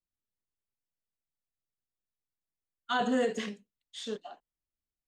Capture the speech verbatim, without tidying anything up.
啊，对对对，是的。